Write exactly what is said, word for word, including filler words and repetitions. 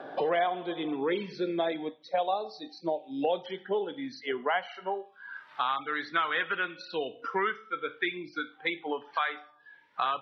grounded in reason, they would tell us. It's not logical, it is irrational. Um, there is no evidence or proof for the things that people of faith uh,